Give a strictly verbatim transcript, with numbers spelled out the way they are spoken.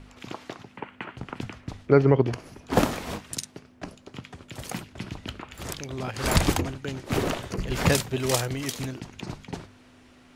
لازم اخده. والله العظيم البنك الكذب الوهمي ابن ال...